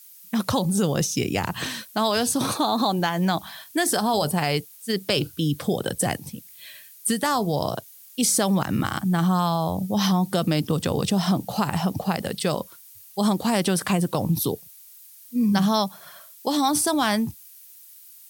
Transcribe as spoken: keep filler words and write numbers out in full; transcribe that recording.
要控制我血压，然后我就说好好难哦。那时候我才是被逼迫的暂停，直到我一生完嘛，然后我好像隔没多久，我就很快很快的就我很快的就是开始工作，嗯，然后我好像生完